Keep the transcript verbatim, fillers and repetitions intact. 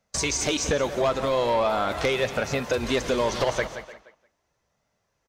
seis cero cuatro, uh, Keires trescientos diez de los doce.